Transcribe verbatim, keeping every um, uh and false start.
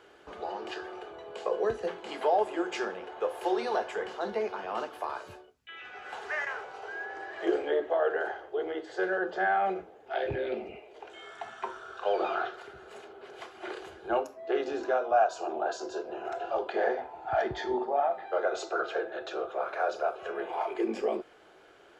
Long journey, but worth it. Evolve your journey. The fully electric Hyundai Ioniq five. You and me, partner. We meet center of town. I knew. Hold on. Nope. Daisy's got last one lessons at noon. Okay. High two o'clock? I got a spur fitting at two o'clock. How's about three? Oh, I'm getting thrown.